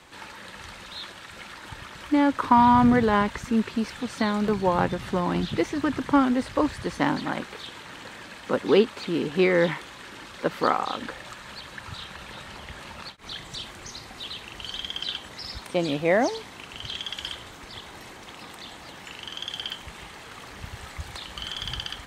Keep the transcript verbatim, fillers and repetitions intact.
Now calm, relaxing, peaceful sound of water flowing. This is what the pond is supposed to sound like. But wait till you hear the frog. Can you hear him?